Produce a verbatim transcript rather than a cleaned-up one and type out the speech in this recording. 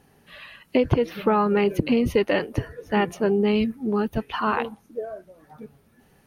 It is from its incident that the name was applied.